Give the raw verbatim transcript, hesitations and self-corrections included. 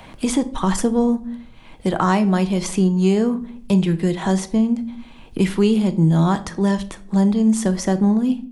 Is it possible that I might have seen you and your good husband if we had not left London so suddenly?